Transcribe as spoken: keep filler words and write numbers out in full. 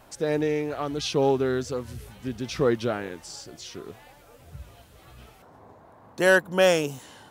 Standing on the shoulders of the Detroit Giants, it's true. Derek May,